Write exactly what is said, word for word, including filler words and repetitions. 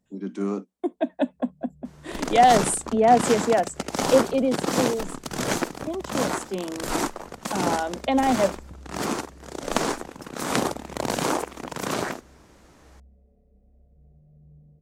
Way to do it. Yes, yes, yes, yes. It, it is it is interesting, um, and I have.